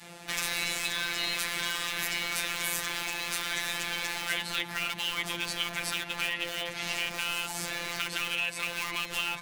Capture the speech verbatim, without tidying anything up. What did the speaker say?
Incredible, we do this loop inside the bay here.